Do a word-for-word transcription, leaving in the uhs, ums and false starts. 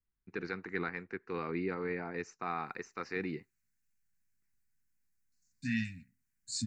Interesante que la gente todavía vea esta, esta serie. Sí, sí,